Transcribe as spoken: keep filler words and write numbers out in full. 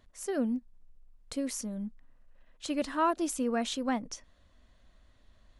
Soon, too soon, she could hardly see where she went.